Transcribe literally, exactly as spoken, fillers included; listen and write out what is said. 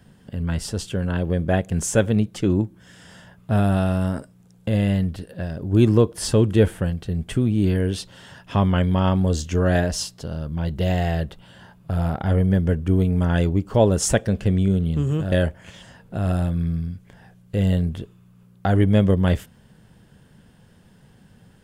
and my sister and I went back in seventy-two, uh, and uh, we looked so different in two years, how my mom was dressed, uh, my dad. Uh, I remember doing my, we call it second communion mm-hmm. there. Um, and I remember my